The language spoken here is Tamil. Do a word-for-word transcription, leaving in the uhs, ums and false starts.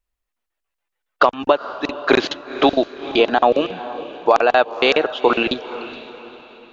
கம்பத்துக் கிறிஸ்து-எனவும் பலபேர் சொல்லிச்